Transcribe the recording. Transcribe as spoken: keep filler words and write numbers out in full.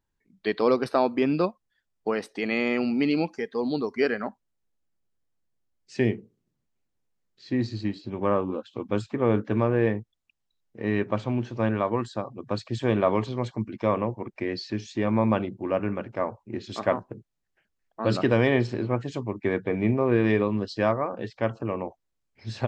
de todo lo que estamos viendo, pues tiene un mínimo que todo el mundo quiere, ¿no? Sí, sí, sí, sí, sin lugar a dudas. Lo que pasa es que lo del tema de... eh, pasa mucho también en la bolsa. Lo que pasa es que eso en la bolsa es más complicado, ¿no? Porque eso se llama manipular el mercado y eso es Ajá, cárcel. Lo que pasa es que anda. también es, es gracioso porque dependiendo de dónde se haga, es cárcel o no.